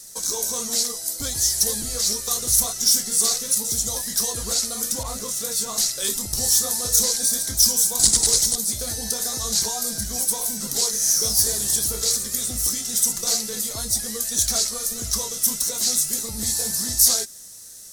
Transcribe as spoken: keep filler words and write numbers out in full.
Raucher nur, Bitch, von mir wurde alles Faktische gesagt. Jetzt muss ich noch wie Kolle rappen, damit du Angriffsfläche hast. Ey, du Puff, schnapp mal Zeugnis, jetzt gibt's Schusswaffen. Geräusch, man sieht deinen Untergang an Bahnen wie Luftwaffengebäude. Ganz ehrlich, es wäre besser gewesen, friedlich zu bleiben, denn die einzige Möglichkeit, Rap mit Kolle zu treffen, ist während Meet and Greet Zeit.